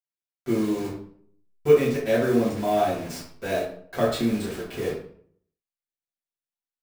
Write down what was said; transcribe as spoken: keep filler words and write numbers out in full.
who put into everyone's minds that cartoons are for kids.